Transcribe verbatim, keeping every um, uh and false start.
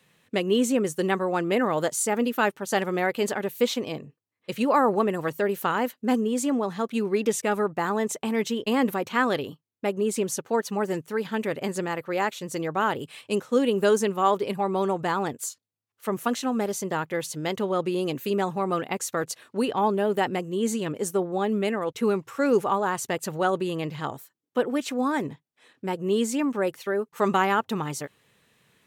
Magnesium is the number one mineral that seventy-five percent of Americans are deficient in. If you are a woman over thirty-five, magnesium will help you rediscover balance, energy, and vitality. Magnesium supports more than three hundred enzymatic reactions in your body, including those involved in hormonal balance. From functional medicine doctors to mental well-being and female hormone experts, we all know that magnesium is the one mineral to improve all aspects of well-being and health. But which one? Magnesium Breakthrough from Bioptimizer.